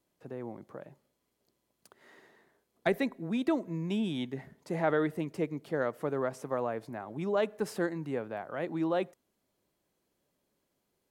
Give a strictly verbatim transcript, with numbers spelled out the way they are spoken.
today when we pray. I think we don't need to have everything taken care of for the rest of our lives now. We like the certainty of that, right? We like